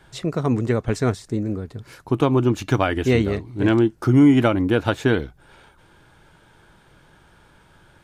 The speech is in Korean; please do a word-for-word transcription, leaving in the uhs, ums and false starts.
심각한 문제가 발생할 수도 있는 거죠. 그것도 한번 좀 지켜봐야겠습니다. 예, 예, 왜냐하면 예. 금융위기라는 게 사실